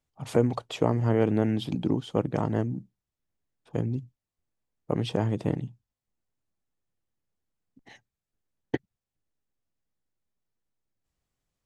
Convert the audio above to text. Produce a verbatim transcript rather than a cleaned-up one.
حرفيا ما كنتش بعمل حاجة غير ان انا انزل دروس وارجع انام. فاهمني؟ مش اي حاجة تاني.